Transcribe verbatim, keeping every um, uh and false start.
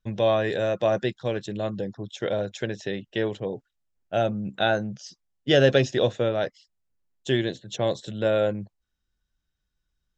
by uh, by a big college in London called Tr uh, Trinity Guildhall. Um, and yeah, they basically offer like students the chance to learn